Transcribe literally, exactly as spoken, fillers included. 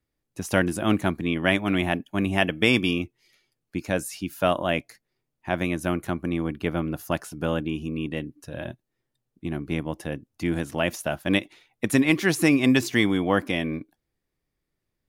to start his own company right when we had when he had a baby, because he felt like having his own company would give him the flexibility he needed to, you know, be able to do his life stuff. And it it's an interesting industry we work in.